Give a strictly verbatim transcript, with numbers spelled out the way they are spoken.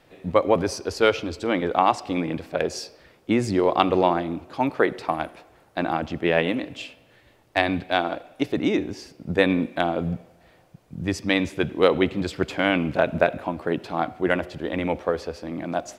but what this assertion is doing is asking the interface, is your underlying concrete type an R G B A image? And uh, if it is, then uh, this means that well, we can just return that, that concrete type. We don't have to do any more processing, and that's